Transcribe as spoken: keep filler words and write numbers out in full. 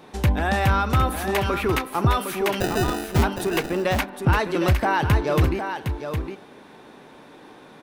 Eh, I'm a fool, show. I'm a fool. I'm to live in there. I am a car. Yodi, Yodi.